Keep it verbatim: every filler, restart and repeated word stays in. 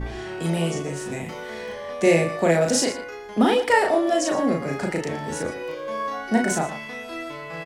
イメージですね。でこれ私毎回同じ音楽かけてるんですよ。なんかさ